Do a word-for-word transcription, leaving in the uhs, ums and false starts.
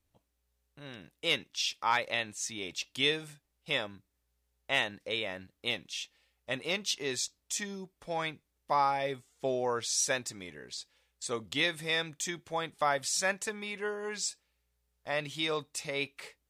Mm, inch, I N C H. Give him, N A N, inch. An inch is two point five four centimeters. So give him two point five centimeters, and he'll take